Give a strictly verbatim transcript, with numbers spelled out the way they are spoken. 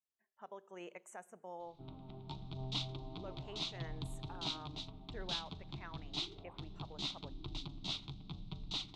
publicly accessible locations um, throughout the county if we publish public